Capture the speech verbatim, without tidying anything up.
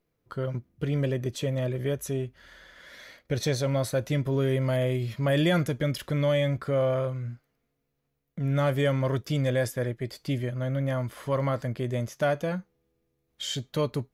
că în primele decenii ale vieții percepția noastră a timpului e mai, mai lentă pentru că noi încă nu avem rutinele astea repetitive. Noi nu ne-am format încă identitatea și totul